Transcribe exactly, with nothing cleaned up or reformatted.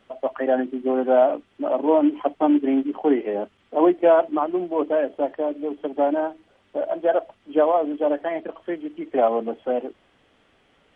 فقيران الجولة الرون حتى مدرين خويه أو كمعلوم بوتا ساكاد لو سردانا الجرق جواز الجرق كان يترقصي جديد ولا صار